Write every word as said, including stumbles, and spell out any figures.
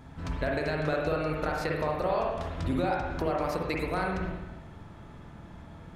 Dan dengan bantuan traction control juga keluar masuk tikungan